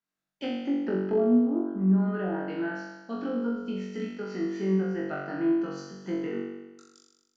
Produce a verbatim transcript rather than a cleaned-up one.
Este topónimo nombra además otros dos distritos en sendos departamentos de Perú.